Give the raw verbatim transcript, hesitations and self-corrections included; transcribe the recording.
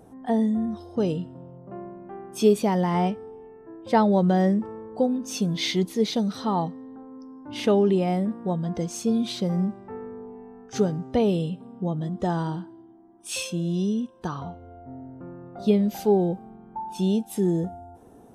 恩惠。接下来，让我们恭请十字圣号，收敛我们的心神，准备我们的祈祷。因父及子